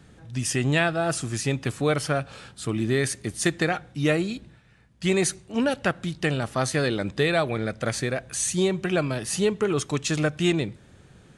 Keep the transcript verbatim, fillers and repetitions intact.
diseñada, suficiente fuerza, solidez, etcétera, y ahí tienes una tapita en la fascia delantera o en la trasera, siempre, la, siempre los coches la tienen.